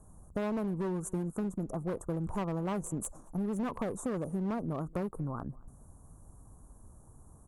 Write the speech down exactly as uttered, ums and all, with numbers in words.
There are many rules the infringement of which will imperil a license, and he was not quite sure that he might not have broken one.